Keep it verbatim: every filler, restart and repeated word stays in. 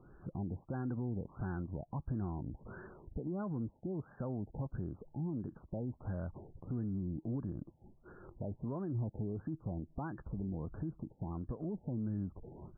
It's understandable that fans were up in arms, but the album still sold copies and exposed her to a new audience. Later on in her career, she turned back to the more acoustic sound, but also moved